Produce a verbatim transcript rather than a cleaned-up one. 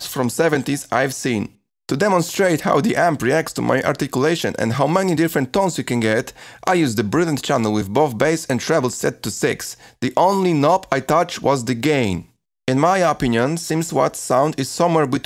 from seventies I've seen. To demonstrate how the amp reacts to my articulation and how many different tones you can get, I used the Brilliant channel with both bass and treble set to six. The only knob I touched was the gain. In my opinion, SimsWatt's sound is somewhere between